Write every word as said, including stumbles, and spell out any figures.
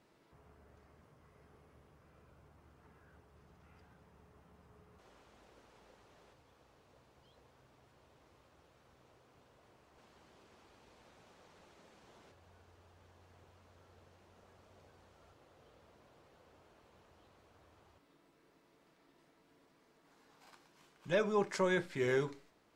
Now we'll try a few